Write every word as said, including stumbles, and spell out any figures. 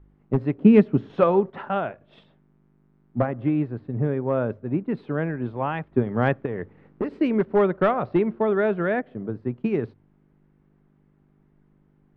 And Zacchaeus was so touched by Jesus and who He was that he just surrendered his life to Him right there. This is even before the cross, even before the resurrection. But Zacchaeus